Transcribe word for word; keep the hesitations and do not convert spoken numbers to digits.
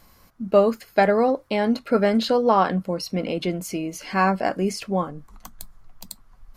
Both federal and provincial law enforcement agencies have at least one.